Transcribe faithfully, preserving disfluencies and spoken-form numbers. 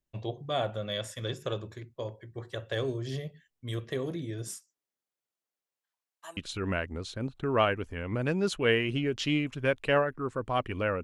conturbada, né, assim, da história do K-pop, porque até hoje, mil teorias. Sir Magnus and to ride with him, and in this way he achieved that character for popularity